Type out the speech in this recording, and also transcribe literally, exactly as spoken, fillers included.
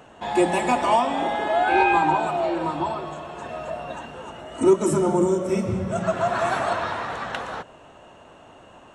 Que tenga todo. El mamón, el mamón. Creo que se enamoró de ti.